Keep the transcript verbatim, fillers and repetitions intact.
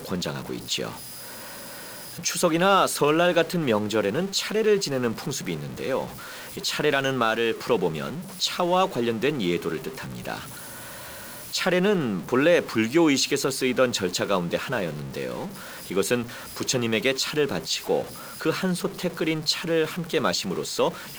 권장하고 있죠. 추석이나 설날 같은 명절에는 차례를 지내는 풍습이 있는데요. 차례라는 말을 풀어보면 차와 관련된 예도를 뜻합니다. 차례는 본래 불교 의식에서 쓰이던 절차 가운데 하나였는데요. 이것은 부처님에게 차를 바치고 그 한 솥에 끓인 차를 함께 마심으로써